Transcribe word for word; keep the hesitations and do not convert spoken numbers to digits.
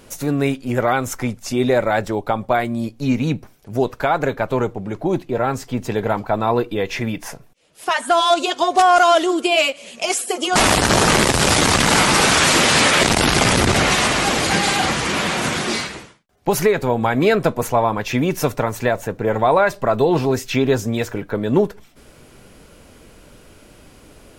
иранской телерадиокомпании ИРИБ. Вот кадры, которые публикуют иранские телеграм-каналы и очевидцы. После этого момента, по словам очевидцев, трансляция прервалась, продолжилась через несколько минут.